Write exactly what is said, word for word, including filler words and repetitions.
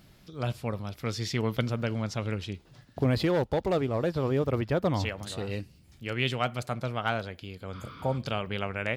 les formes, però sí, sí, ho he pensat de començar a fer-ho així. Coneixíeu el poble Vilablareix? L'havíeu trepitjat o no? Sí, home, clar. Sí. Jo havia jugat bastantes vegades aquí contra, contra el Vilablareix.